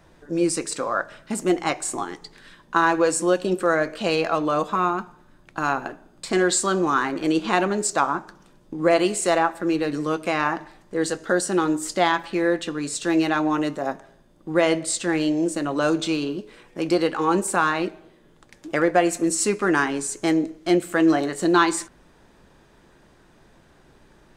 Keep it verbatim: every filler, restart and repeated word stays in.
music store has been excellent. I was looking for a K Aloha uh, tenor slimline, and he had them in stock, ready, set out for me to look at. There's a person on staff here to restring it. I wanted the red strings and a low G. They did it on site. Everybody's been super nice and, and friendly, and it's a nice